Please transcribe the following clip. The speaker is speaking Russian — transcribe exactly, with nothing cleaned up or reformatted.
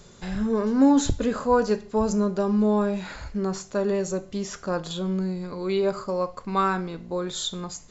Муж приходит поздно домой, на столе записка от жены: уехала к маме, больше настроения